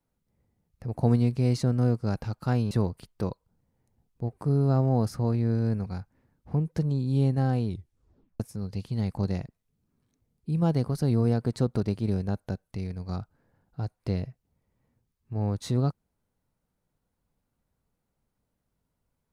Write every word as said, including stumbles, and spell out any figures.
多分コミュニケーション能力が高いんでしょう、きっと。僕はもうそういうのが本当に言えない、発のできない子で、今でこそようやくちょっとできるようになったっていうのがあって、もう中学